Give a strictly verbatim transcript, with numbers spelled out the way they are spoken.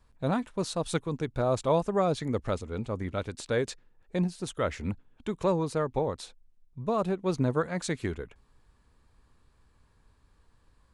An act was subsequently passed authorizing the President of the United States, in his discretion, to close their ports, but it was never executed.